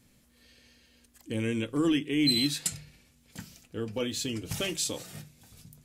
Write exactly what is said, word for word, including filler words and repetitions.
And in the early eighties, everybody seemed to think so.